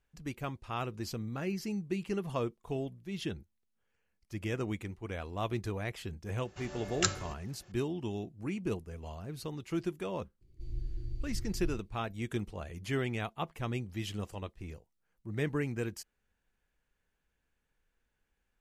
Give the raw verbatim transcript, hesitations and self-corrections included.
to become part of this amazing beacon of hope called Vision. Together we can put our love into action to help people of all kinds build or rebuild their lives on the truth of God. Please consider the part you can play during our upcoming Visionathon appeal, remembering that it's